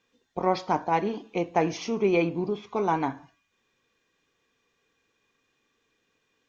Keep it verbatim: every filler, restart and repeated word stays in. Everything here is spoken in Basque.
Prostatari eta isuriei buruzko lana.